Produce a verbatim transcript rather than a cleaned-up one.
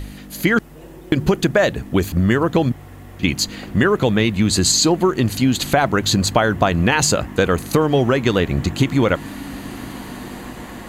Fear has been put to bed with Miracle sheets. Miracle Made uses silver-infused fabrics inspired by NASA that are thermal regulating to keep you at a